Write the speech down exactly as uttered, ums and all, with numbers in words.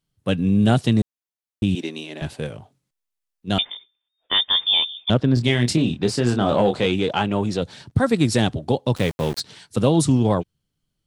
but nothing is guaranteed in the N F L. Nothing. Nothing is guaranteed. This isn't a, okay, I know he's a perfect example. Go, okay, folks, for those who are